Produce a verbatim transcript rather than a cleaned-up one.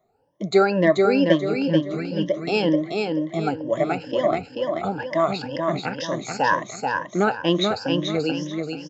During their During breathing, their breathing, you can breathe, breathe in, in, and like, what am I feeling? What am I feeling? Oh my gosh, oh my gosh, I'm actually sad, sad, I'm not anxious, I'm really, really